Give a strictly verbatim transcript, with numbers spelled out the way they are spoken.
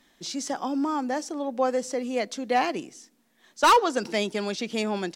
She said, oh, Mom, that's the little boy that said he had two daddies. So I wasn't thinking when she came home and